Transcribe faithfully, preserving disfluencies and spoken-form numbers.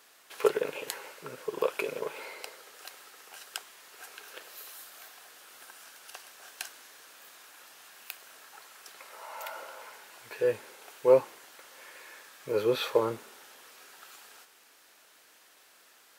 Put it in here. For luck anyway. Okay, well, this was fun.